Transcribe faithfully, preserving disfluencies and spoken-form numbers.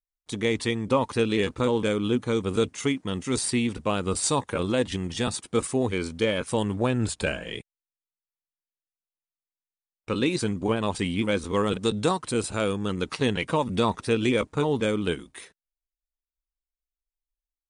Gating Doctor Leopoldo Luque over the treatment received by the soccer legend just before his death on Wednesday. Police in Buenos Aires were at the doctor's home and the clinic of Doctor Leopoldo Luque.